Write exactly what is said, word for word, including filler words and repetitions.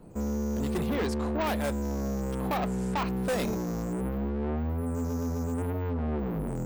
And you can hear it's quite a quite a fat thing.